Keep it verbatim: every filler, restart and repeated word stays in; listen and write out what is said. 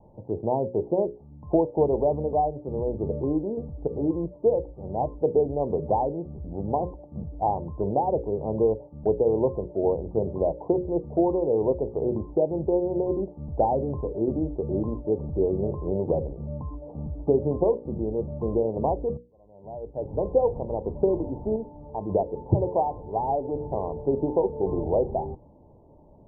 That's just nine percent. Fourth quarter revenue guidance in the range of eighty to eighty-six, and that's the big number. Guidance much um, dramatically under what they were looking for in terms of that Christmas quarter. They were looking for eighty-seven billion dollars maybe, guiding to eighty to eighty-six billion dollars in revenue. Stay tuned, folks. It'll be an interesting day in the market. I'm Larry Pesavento, coming up with Trade What You See. I'll be back at ten o'clock live with Tom. Stay tuned, folks. We'll be right back.